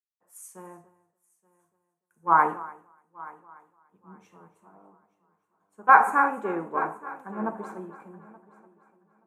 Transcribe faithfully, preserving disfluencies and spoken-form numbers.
That's uh, white. So that's how you do one. And then obviously you can